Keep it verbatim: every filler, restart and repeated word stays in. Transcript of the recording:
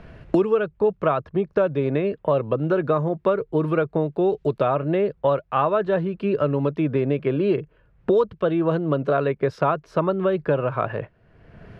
उर्वरक को प्राथमिकता देने और बंदरगाहों पर उर्वरकों को उतारने और आवाजाही की अनुमति देने के लिए पोत परिवहन मंत्रालय के साथ समन्वय कर रहा है।